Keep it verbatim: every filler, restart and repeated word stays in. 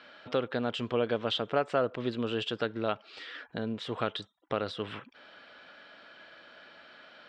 na czym polega wasza praca, ale powiedz może jeszcze tak dla słuchaczy parę słów.